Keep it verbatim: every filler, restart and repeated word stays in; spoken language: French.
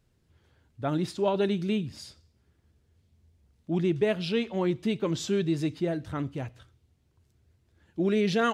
dans l'histoire de l'Église, où les bergers ont été comme ceux d'Ézéchiel trente-quatre, où les gens